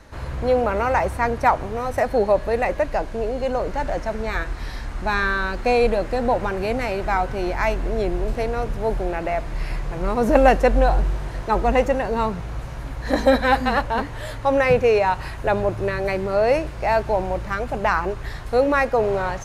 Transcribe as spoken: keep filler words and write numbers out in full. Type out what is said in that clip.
nhưng mà nó lại sang trọng, nó sẽ phù hợp với lại tất cả những cái nội thất ở trong nhà. Và kê được cái bộ bàn ghế này vào thì ai cũng nhìn cũng thấy nó vô cùng là đẹp, nó rất là chất lượng. Ngọc có thấy chất lượng không? Hôm nay thì là một ngày mới của một tháng Phật đản, Hương Mai cùng